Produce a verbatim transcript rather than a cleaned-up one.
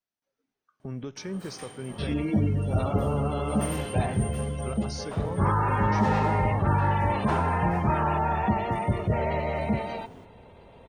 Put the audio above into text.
Un docente statunitense la seconda